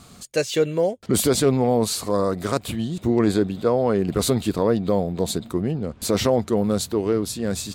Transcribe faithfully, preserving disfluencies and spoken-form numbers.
Stationnement ? Le stationnement sera gratuit pour les habitants et les personnes qui travaillent dans, dans cette commune, sachant qu'on instaurait aussi un système